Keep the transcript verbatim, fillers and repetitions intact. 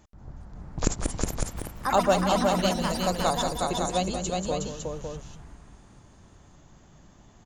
Абонент какашка, перезвоните позже.